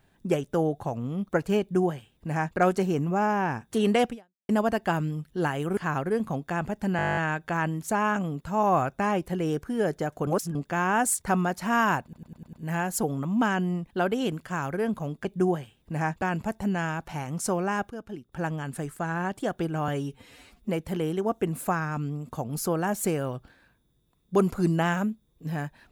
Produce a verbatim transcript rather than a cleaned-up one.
ใหญ่โตของประเทศด้วยนะคะเราจะเห็นว่าจีนได้พยายามนวัตกรรมหลายข่าวเรื่องของการพัฒนาการสร้างท่อใต้ทะเลเพื่อจะขนส่งก๊าซธรรมชาตินะคะส่งน้ำมันเราได้เห็นข่าวเรื่องของกัดด้วยนะคะการพัฒนาแผงโซล่าเพื่อผลิตพลังงานไฟฟ้าที่เอาไปลอยในทะเลเรียกว่าเป็นฟาร์มของโซล่าเซลล์บนพื้นน้ำนะคะ